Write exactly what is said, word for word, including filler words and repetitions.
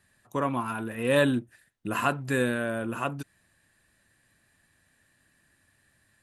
كرة مع العيال لحد لحد